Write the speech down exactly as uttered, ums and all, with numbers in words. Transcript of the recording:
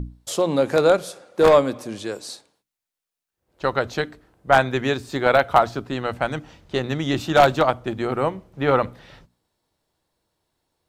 Sonuna kadar devam ettireceğiz. Çok açık. Ben de bir sigara karşıtıyım efendim. Kendimi yeşil ağacı addediyorum diyorum.